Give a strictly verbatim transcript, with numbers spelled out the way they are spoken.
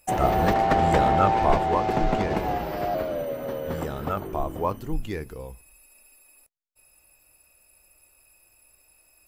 Stanek Jana Pawła drugiego. Jana Pawła drugiego.